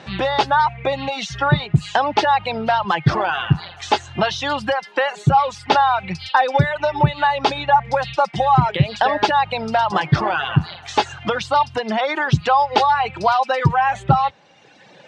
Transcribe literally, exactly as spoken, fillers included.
Been up in these streets, I'm talking about my Crocs. The shoes that fit so snug, I wear them when I meet up with the plug. Gangster. I'm talking about my Crocs. There's something haters don't like while they rest on